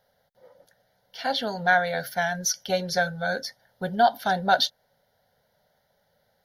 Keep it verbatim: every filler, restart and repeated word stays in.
Casual Mario fans, GameZone wrote, would not find much